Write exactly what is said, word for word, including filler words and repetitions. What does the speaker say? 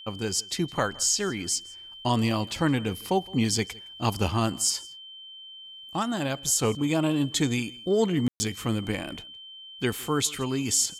of this two-part series on the alternative folk music of the Hunts. On that episode, we got into the older music from the band. Their first release,